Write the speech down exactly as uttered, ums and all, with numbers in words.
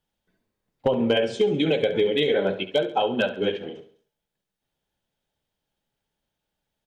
Conversión de una categoría gramatical a un adverbio.